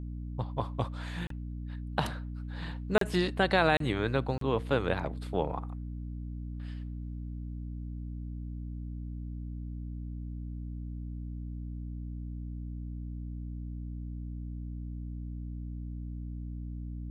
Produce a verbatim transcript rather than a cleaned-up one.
啊，那其实那看来你们的工作氛围还不错嘛。